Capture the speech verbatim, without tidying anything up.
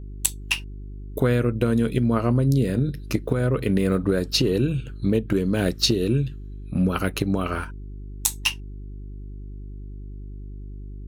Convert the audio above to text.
Kwero donyo i mwaka manyien ki kwero i nino dwe achiel me dwe me achiel mwaka ki mwaka.